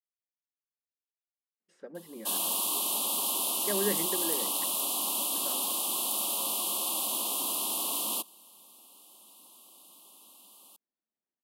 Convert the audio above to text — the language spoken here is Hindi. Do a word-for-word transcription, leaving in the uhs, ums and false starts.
समझ नहीं आ रहा क्या मुझे हिंट मिलेगा?